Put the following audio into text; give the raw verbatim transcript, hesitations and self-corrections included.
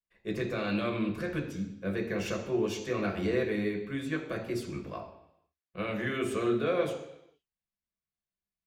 Était un homme très petit, avec un chapeau jeté en arrière et plusieurs paquets sous le bras. Un vieux soldat